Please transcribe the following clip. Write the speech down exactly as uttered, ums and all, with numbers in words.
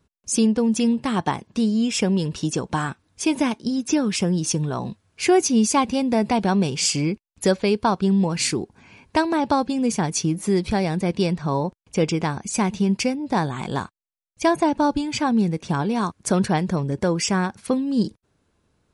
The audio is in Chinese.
新东京大阪第一生命啤酒吧，现在依旧生意兴隆。说起夏天的代表美食，则非刨冰莫属。当卖刨冰的小旗子飘扬在店头，就知道夏天真的来了。浇在刨冰上面的调料，从传统的豆沙、蜂蜜、